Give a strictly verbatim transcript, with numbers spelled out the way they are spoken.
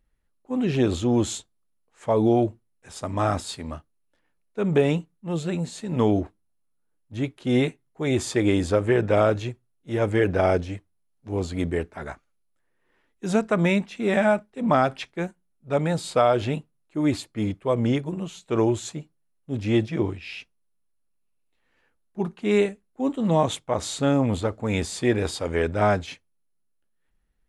Quando Jesus falou essa máxima, também nos ensinou de que conhecereis a verdade e a verdade vos libertará. Exatamente é a temática da mensagem que o Espírito Amigo nos trouxe no dia de hoje. Porque quando nós passamos a conhecer essa verdade,